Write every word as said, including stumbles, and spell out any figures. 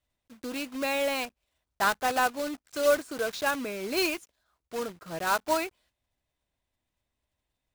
दुरीग मेळ्ळें, ताका लागून चड सुरक्षा मेळ्ळीच, पूण घराकूय